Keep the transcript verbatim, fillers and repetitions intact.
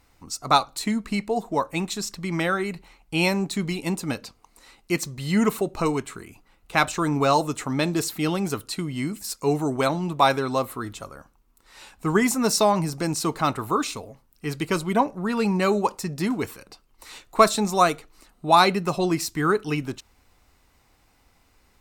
about two people who are anxious to be married and to be intimate. It's beautiful poetry, capturing well the tremendous feelings of two youths overwhelmed by their love for each other. The reason the song has been so controversial is because we don't really know what to do with it. Questions like, why did the Holy Spirit lead the